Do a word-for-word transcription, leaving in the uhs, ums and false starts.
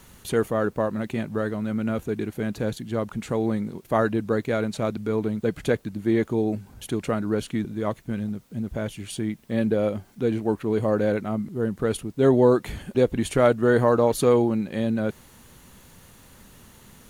Sarah Fire Department, I can't brag on them enough. They did a fantastic job controlling. Fire did break out inside the building. They protected the vehicle, still trying to rescue the occupant in the in the passenger seat. And uh, they just worked really hard at it, and I'm very impressed with their work. Deputies tried very hard also, and, and uh,